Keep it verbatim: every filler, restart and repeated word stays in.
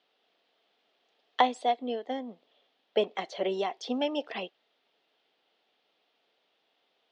ไอแซค นิวตันเป็นอัจฉริยะที่ไม่มีใคร